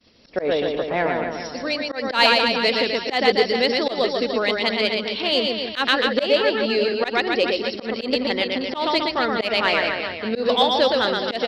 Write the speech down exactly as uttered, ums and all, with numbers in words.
for parents. The Greensboro Diocese Bishop said that the dismissal of the superintendent came after they reviewed recommendations from an independent consulting firm they hired. The move also comes just